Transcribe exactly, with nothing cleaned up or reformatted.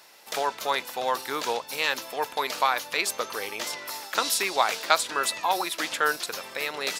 four point four Google, and four point five Facebook ratings, come see why customers always return to the family